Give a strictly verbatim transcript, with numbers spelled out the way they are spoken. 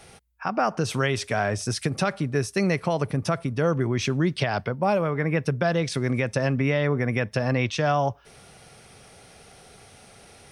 How about this race, guys? This Kentucky, this thing they call the Kentucky Derby. We should recap it. By the way, we're going to get to BetX. We're going to get to N B A. We're going to get to N H L.